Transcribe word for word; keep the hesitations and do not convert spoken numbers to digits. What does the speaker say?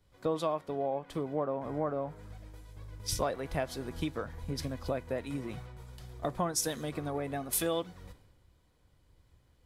Goes off the wall to Eduardo. Eduardo slightly taps to the keeper. He's going to collect that easy. Our opponents start making their way down the field.